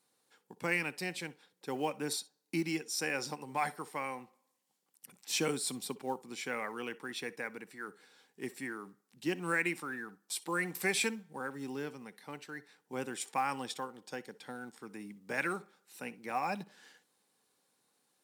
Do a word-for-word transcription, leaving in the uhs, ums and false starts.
We're paying attention to what this idiot says on the microphone. It shows some support for the show. I really appreciate that. But if you're if you're getting ready for your spring fishing, wherever you live in the country, weather's finally starting to take a turn for the better, thank God.